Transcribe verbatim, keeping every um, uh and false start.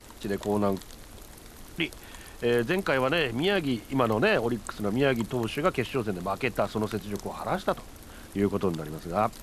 ちでコーナーえー、前回はね、宮城、今のね、オリックスの宮城投手が決勝戦で負けた、その雪辱を晴らしたということになりますが、